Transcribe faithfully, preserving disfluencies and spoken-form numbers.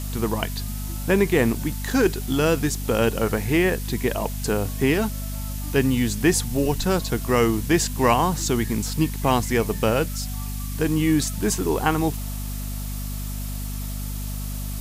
to the right. Then again, we could lure this bird over here to get up to here, then use this water to grow this grass so we can sneak past the other birds, then use this little animal